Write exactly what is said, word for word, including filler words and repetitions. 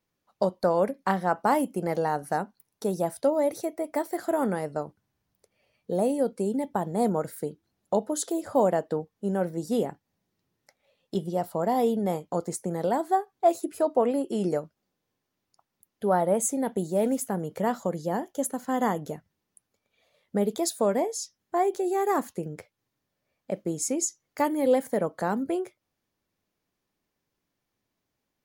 Ο Τόρ αγαπάει την Ελλάδα και γι' αυτό έρχεται κάθε χρόνο εδώ. Λέει ότι είναι πανέμορφη, όπως και η χώρα του, η Νορβηγία. Η διαφορά είναι ότι στην Ελλάδα έχει πιο πολύ ήλιο. Του αρέσει να πηγαίνει στα μικρά χωριά και στα φαράγγια. Μερικές φορές πάει και για ράφτινγκ. Επίσης, κάνει ελεύθερο κάμπινγκ